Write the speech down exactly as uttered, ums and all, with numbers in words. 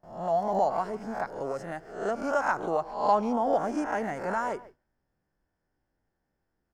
น้องมาบอกว่าให้พี่กักตัวใช่ไหมแล้วพี่ก็กักตัวตอนนี้น้องบอกให้พี่ไปไหนก็ได้